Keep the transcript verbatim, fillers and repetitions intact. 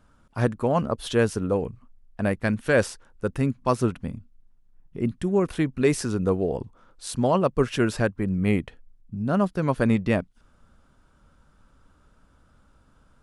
I had gone upstairs alone, and I confess the thing puzzled me. In two or three places in the wall, small apertures had been made, none of them of any depth.